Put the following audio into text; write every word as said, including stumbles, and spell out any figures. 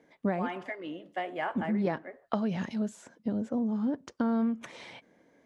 Right. Wine for me, but yep, I Mhm, yeah. remember. Oh, yeah, it was it was a lot. Um,